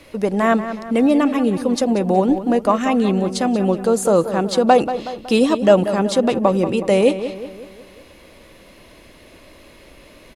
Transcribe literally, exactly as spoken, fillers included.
Việt Nam, nếu như năm hai nghìn không trăm mười bốn mới có hai nghìn một trăm mười một cơ sở khám chữa bệnh ký hợp đồng khám chữa bệnh bảo hiểm y tế,